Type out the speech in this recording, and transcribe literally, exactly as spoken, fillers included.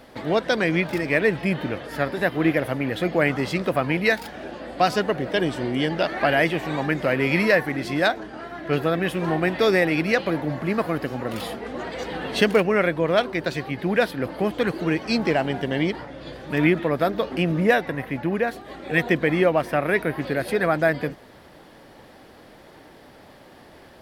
Cuota Mevir tiene que darle el título, certeza jurídica a la familia. Son cuarenta y cinco familias, va a ser propietario de su vivienda. Para ellos es un momento de alegría, de felicidad, pero también es un momento de alegría porque cumplimos con este compromiso. Siempre es bueno recordar que estas escrituras, los costos los cubre íntegramente Mevir. Mevir, por lo tanto, invierte en escrituras. En este periodo va a ser récord de escrituraciones, va a andar entre